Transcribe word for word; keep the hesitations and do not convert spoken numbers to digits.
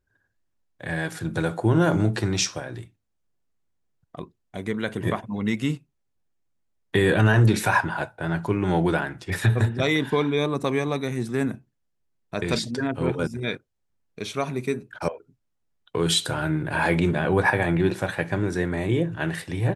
آه، في البلكونة ممكن نشوي عليه. اجيب لك إيه، الفحم ونيجي. إيه، أنا عندي الفحم، حتى أنا كله موجود عندي. طب زي الفل، يلا طب يلا جهز لنا. هتتبل قشطة، لنا هو الفراخ ده. ازاي؟ اشرح لي كده. هو- قشطة، هن- هجيب أول حاجة، هنجيب الفرخة كاملة زي ما هي، هنخليها.